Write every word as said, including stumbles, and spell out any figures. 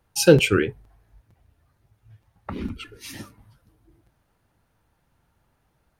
century